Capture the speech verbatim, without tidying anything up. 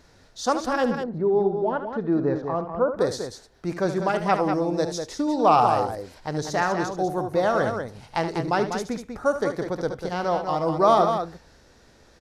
Sometimes you'll want to do this on purpose because you might have a room that's too live and the sound is overbearing, and it might just be perfect to put the piano on a rug